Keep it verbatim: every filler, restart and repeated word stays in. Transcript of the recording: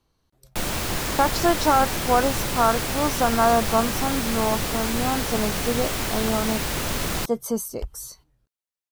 Fractally charged quasiparticles are neither bosons nor fermions and exhibit anyonic statistics.